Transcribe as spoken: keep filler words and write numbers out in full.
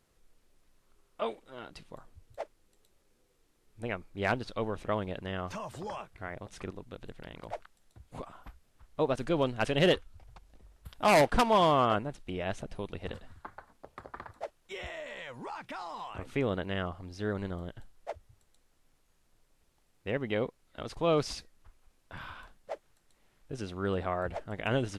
Oh, uh, too far. I think I'm, yeah, I'm just overthrowing it now. Tough luck. Alright, let's get a little bit of a different angle. Oh, that's a good one. That's gonna hit it. Oh, come on. That's B S. I totally hit it. Yeah, rock on. I'm feeling it now. I'm zeroing in on it. There we go. That was close. This is really hard. Like, I know this is